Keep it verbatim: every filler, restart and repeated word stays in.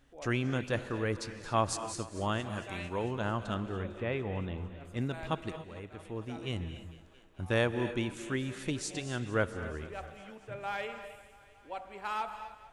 Dreamer-decorated casks of wine have been rolled out under a gay awning in the public way before the inn, and there will be free feasting and revelry. What we have